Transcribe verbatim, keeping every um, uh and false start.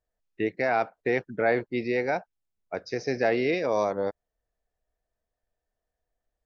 ठीक है, आप सेफ ड्राइव कीजिएगा, अच्छे से जाइए। और